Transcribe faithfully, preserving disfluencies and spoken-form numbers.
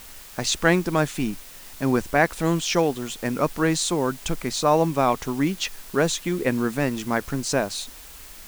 I sprang to my feet, and with back-thrown shoulders and upraised sword took a solemn vow to reach, rescue, and revenge my princess.